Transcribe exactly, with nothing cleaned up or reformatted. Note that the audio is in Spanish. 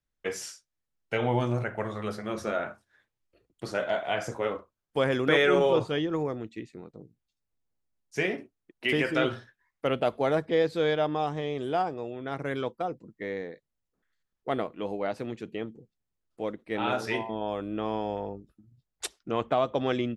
pues tengo muy buenos recuerdos relacionados a, pues, a, a- a ese juego. Pues el uno punto Pero, seis yo lo jugué muchísimo también. ¿sí? ¿Qué, Sí, qué sí. tal? Pero ¿te acuerdas que eso era más en LAN o una red local? Porque, bueno, lo jugué hace mucho tiempo. Porque Ah, sí. no, no, no estaba como el